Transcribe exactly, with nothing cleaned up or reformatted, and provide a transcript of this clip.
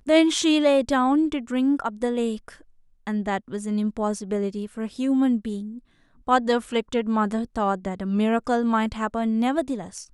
Then she lay down to drink of the lake, and that was an impossibility for a human being. But the afflicted mother thought that a miracle might happen nevertheless.